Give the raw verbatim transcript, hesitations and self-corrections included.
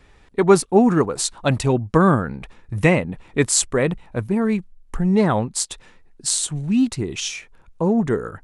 It was odorless until burned. Then it spread a very pronounced, sweetish odor